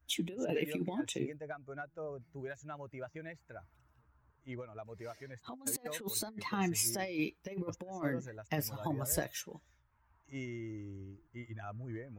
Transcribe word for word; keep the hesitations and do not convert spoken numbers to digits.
you do it if you want to. Homosexuals sometimes say they were born as a homosexual.